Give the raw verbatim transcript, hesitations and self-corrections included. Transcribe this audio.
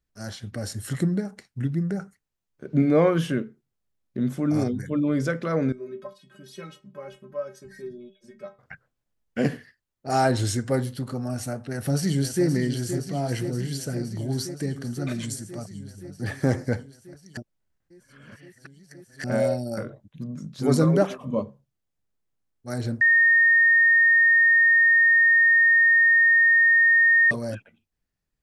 Ah, je sais pas, c'est Fluckenberg? Blumenberg? Non, monsieur. Il me faut le nom. Ah, Il me faut merde. le nom exact là. On est dans des parties cruciales. Je peux pas, je peux pas accepter les, les écarts. Ah, je sais pas du tout comment ça s'appelle. Enfin, si, je sais, mais je sais pas. Je vois juste sa grosse tête comme ça, mais je sais pas comment ça s'appelle. Euh, Euh, tu donnes ta Rosenberg? revanche ou pas? Ouais, j'aime pas. Ouais.